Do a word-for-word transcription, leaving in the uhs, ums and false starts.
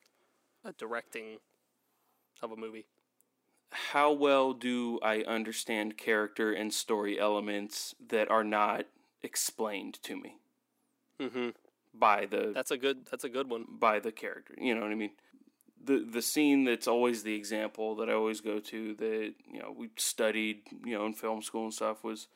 a directing of a movie. How well do I understand character and story elements that are not explained to me? Mm-hmm. By the that's a good that's a good one. By the character, you know what I mean. The the scene that's always the example that I always go to that, you know, we studied, you know, in film school and stuff was